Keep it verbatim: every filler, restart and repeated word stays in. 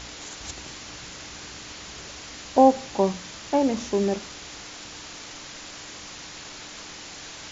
окко эми шумер